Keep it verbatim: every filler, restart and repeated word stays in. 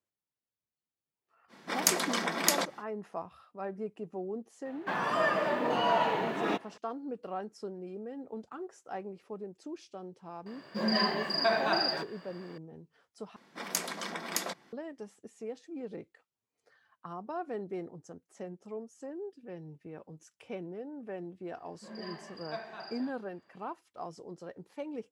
Das ist nicht ganz einfach, weil wir gewohnt sind, äh, unseren Verstand mit reinzunehmen und Angst eigentlich vor dem Zustand haben, die Kontrolle zu übernehmen. Zu Halle, das ist sehr schwierig. Aber wenn wir in unserem Zentrum sind, wenn wir uns kennen, wenn wir aus unserer inneren Kraft, aus unserer Empfänglichkeit